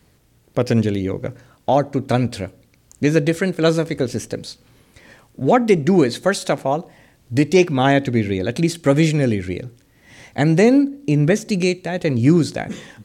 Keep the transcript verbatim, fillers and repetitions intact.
Patanjali Yoga, or to Tantra. These are different philosophical systems. What they do is, first of all, they take Maya to be real, at least provisionally real, and then investigate that and use that.